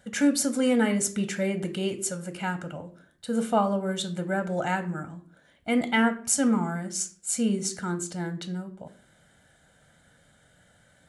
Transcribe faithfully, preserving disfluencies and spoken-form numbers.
The troops of Leonidas betrayed the gates of the capital to the followers of the rebel admiral, and Apsamaris seized Constantinople.